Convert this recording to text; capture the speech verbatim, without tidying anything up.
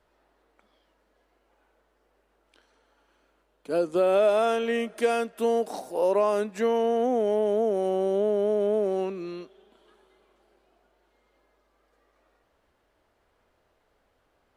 كذلك تخرجون